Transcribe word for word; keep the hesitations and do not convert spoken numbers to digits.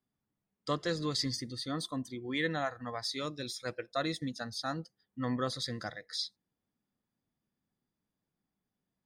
Totes dues institucions contribuïren a la renovació dels repertoris mitjançant nombrosos encàrrecs.